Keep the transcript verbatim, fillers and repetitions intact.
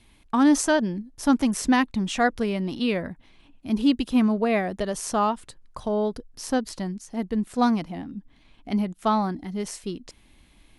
On a sudden, something smacked him sharply in the ear, and he became aware that a soft, cold substance had been flung at him, and had fallen at his feet.